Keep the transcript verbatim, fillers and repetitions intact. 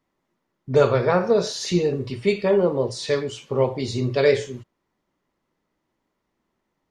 De vegades s'identifiquen amb els seus propis interessos.